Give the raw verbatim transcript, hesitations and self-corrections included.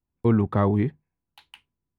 olùkàwé